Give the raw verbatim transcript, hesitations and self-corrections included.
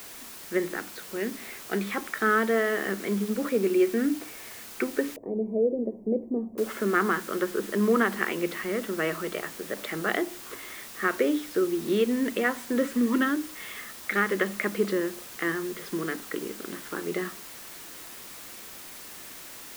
Vince abzuholen. Und ich habe gerade in diesem Buch hier gelesen, du bist eine Heldin, das Mitmachbuch für Mamas. Und das ist in Monate eingeteilt. Und weil ja heute erster September ist, habe ich, so wie jeden ersten des Monats, gerade das Kapitel ähm, des Monats gelesen. Und das war wieder